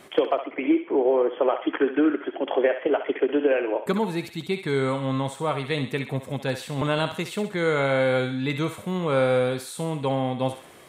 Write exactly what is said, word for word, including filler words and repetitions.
En particulier pour, sur l'article deux, le plus controversé, l'article deux de la loi. Comment vous expliquez qu'on en soit arrivé à une telle confrontation ? On a l'impression que euh, les deux fronts euh, sont dans, dans